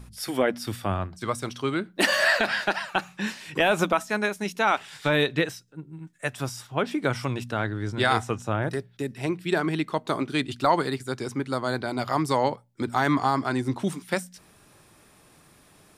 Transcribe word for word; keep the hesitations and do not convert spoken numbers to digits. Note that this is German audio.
zu weit zu fahren. Sebastian Ströbel? Ja, Sebastian, der ist nicht da, weil der ist etwas häufiger schon nicht da gewesen ja, in letzter Zeit. Der, der hängt wieder am Helikopter und dreht. Ich glaube, ehrlich gesagt, der ist mittlerweile da in der Ramsau mit einem Arm an diesen Kufen fest.